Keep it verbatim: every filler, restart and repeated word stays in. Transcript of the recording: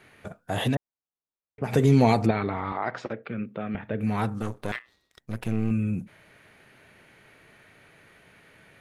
احنا محتاجين معادلة، على عكسك انت محتاج معادلة وبتاع. لكن